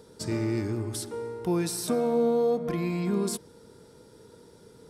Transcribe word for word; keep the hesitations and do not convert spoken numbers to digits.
seus, pois sobre os